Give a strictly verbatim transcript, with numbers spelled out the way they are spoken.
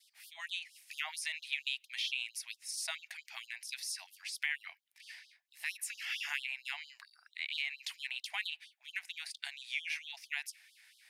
forty thousand unique machines with some components of Silver Sparrow. That's a high number. In twenty twenty, one of the most unusual threats